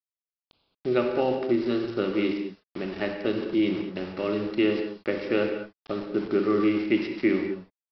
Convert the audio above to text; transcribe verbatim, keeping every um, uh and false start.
Singapore Prison Service, Manhattan Inn, and Volunteer Special Constabulary H Q.